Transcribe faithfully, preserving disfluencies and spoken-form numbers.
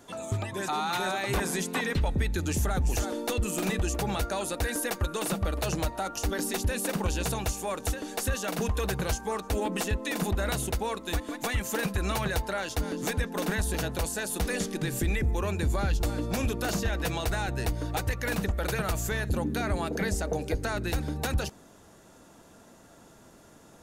Ai, resistir é palpite dos fracos. Todos unidos por uma causa, tem sempre dose apertar os matacos. Persistência é projeção dos fortes. Seja buto ou de transporte, o objetivo dará suporte. Vai em frente, não olha atrás. Vida é progresso e retrocesso, tens que definir por onde vais. O mundo tá cheio de maldade. Até crentes perderam a fé, trocaram a crença com quietade. Tantas